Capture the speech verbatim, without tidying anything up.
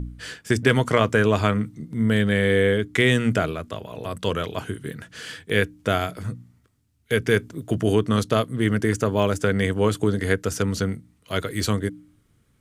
Siis demokraateillahan menee kentällä tavallaan todella hyvin, että et, et, kun puhut noista viime tiistain vaaleista, niin niihin voisi kuitenkin heittää semmoisen aika isonkin